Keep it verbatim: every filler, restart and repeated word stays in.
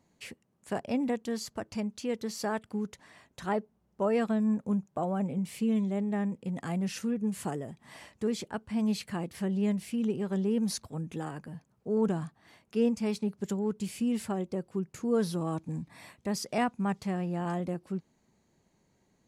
Verändertes, patentiertes Saatgut treibt Bäuerinnen und Bauern in vielen Ländern in eine Schuldenfalle. Durch Abhängigkeit verlieren viele ihre Lebensgrundlage. Oder Gentechnik bedroht die Vielfalt der Kultursorten, das Erbmaterial der Kultur.